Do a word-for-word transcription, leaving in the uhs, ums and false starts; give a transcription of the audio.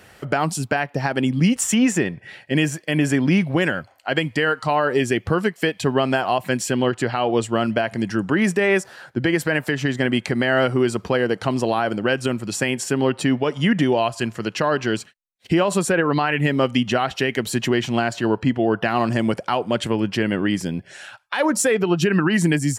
bounces back to have an elite season and is and is a league winner. I think Derek Carr is a perfect fit to run that offense similar to how it was run back in the Drew Brees days. The biggest beneficiary is going to be Kamara, who is a player that comes alive in the red zone for the Saints, similar to what you do, Austin, for the Chargers. He also said it reminded him of the Josh Jacobs situation last year where people were down on him without much of a legitimate reason. I would say the legitimate reason is he's